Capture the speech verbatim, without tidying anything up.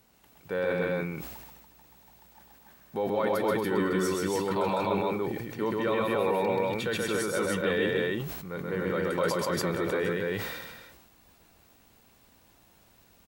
then well, what he will do is he will come on the, he will be on the phone, he checks us every day, maybe like twice, twice a day.